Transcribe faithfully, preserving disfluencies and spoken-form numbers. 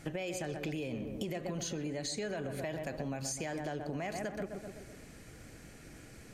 serveis al client i de consolidació de l'oferta comercial del comerç de proximitat.